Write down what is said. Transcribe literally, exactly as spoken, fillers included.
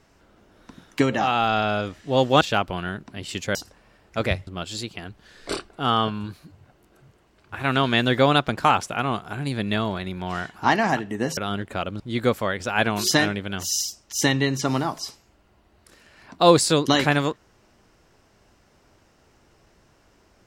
Go down. Uh, well, one shop owner, I should try. Okay, as much as you can. Um, I don't know, man. They're going up in cost. I don't. I don't even know anymore. I know how to do this. I undercut them. You go for it, because I don't. Send, I don't even know. Send in someone else. Oh, so like, kind of.